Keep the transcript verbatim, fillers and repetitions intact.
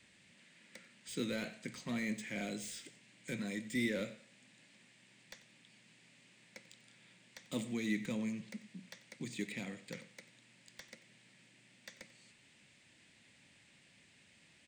so that the client has an idea of where you're going with your character.